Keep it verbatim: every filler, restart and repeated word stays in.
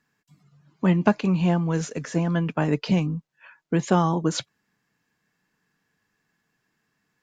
When Buckingham was examined by the king, Ruthal was